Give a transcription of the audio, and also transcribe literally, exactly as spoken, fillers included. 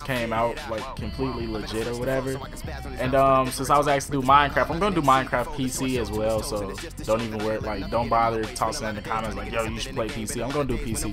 came out like completely legit or whatever. And um since I was asked to do Minecraft, I'm gonna do Minecraft P C as well, so don't even worry, like don't bother tossing in the comments like, yo, you should play P C. I'm gonna do P C